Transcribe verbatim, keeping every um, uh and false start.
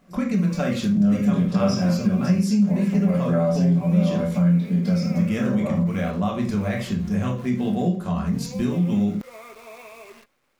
Quick invitation to become part of this amazing beacon of hope called Vision. Together we can put our love into action to help people of all kinds build or